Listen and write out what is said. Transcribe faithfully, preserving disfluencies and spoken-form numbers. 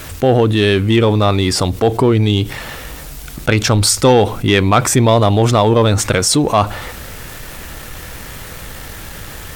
v pohode, vyrovnaný, som pokojný, pričom sto je maximálna možná úroveň stresu a